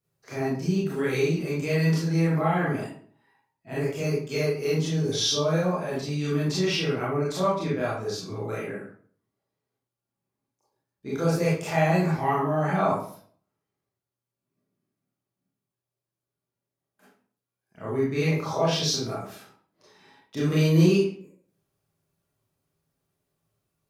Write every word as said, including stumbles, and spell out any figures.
kind of degrade and get into the environment. And it can get into the soil and to human tissue. And I want to talk to you about this a little later. Because they can harm our health. Are we being cautious enough? Do we need